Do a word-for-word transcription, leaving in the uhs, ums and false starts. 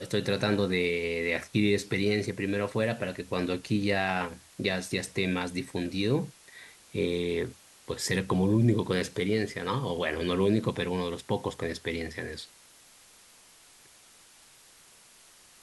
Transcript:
Estoy tratando de, de adquirir experiencia primero afuera para que cuando aquí ya, ya, ya esté más difundido, eh, pues ser como el único con experiencia, ¿no? O bueno, no el único, pero uno de los pocos con experiencia en eso.